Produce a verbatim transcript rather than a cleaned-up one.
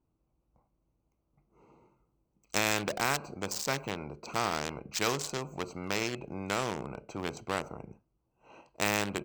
And at the second time Joseph was made known to his brethren, and